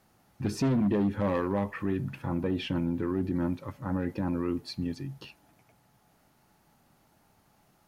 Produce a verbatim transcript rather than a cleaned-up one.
The scene gave her a rock-ribbed foundation in the rudiment of American roots music.